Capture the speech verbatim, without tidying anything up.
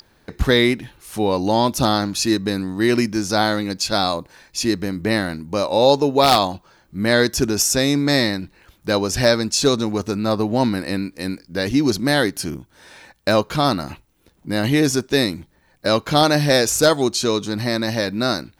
I prayed for a long time. She had been really desiring a child. She had been barren, but all the while married to the same man that was having children with another woman and, and that he was married to, Elkanah. Now, here's the thing. Elkanah had several children. Hannah had none.